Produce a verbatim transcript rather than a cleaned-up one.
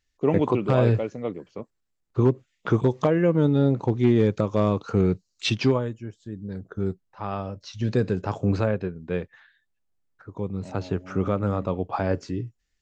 그런 것들도 아예 에코타일 깔 생각이 없어? 그거 그거 깔려면은 거기에다가 그 지주화 해줄 수 있는 그 다 지주대들 다 공사해야 되는데 그거는 사실 어, 불가능하다고 봐야지.